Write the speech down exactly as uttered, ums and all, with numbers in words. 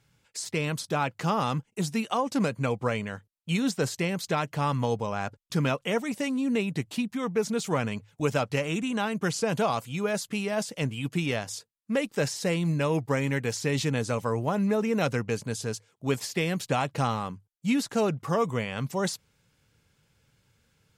Stamps dot com is the ultimate no-brainer. Use the Stamps dot com mobile app to mail everything you need to keep your business running with up to eighty-nine percent off U S P S and U P S. Make the same no-brainer decision as over one million other businesses with Stamps dot com. Use code PROGRAM for a